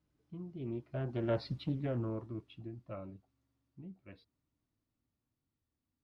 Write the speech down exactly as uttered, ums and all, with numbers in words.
Endemica della Sicilia nord-occidentale, nei pressi